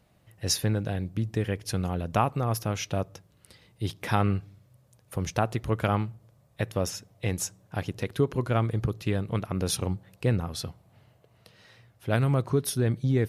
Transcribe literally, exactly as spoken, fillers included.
Es findet ein bidirektionaler Datenaustausch statt. Ich kann vom Statikprogramm etwas ins Architekturprogramm importieren und andersrum genauso. Vielleicht nochmal kurz zu dem I